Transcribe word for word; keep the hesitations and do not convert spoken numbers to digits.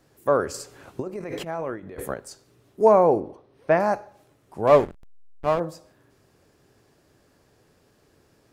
First, look at the calorie difference. Whoa, fat, gross. Carbs,